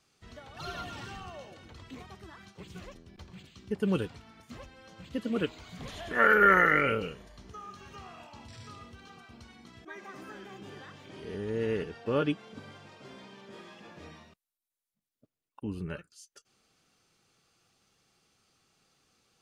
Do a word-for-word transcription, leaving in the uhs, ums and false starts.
Hit them with it. Hit them with it. Yeah, buddy. Who's next?